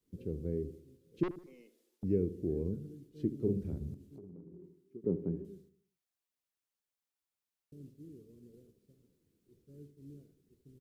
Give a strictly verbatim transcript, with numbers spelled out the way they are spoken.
trở về trước khi giờ của sự công thản. Chúng ta phải